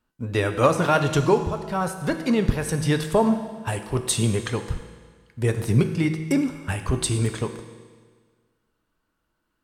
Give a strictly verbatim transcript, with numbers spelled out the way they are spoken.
Der Börsenradio To Go Podcast wird Ihnen präsentiert vom Heiko Thieme Club. Werden Sie Mitglied im Heiko Thieme Club.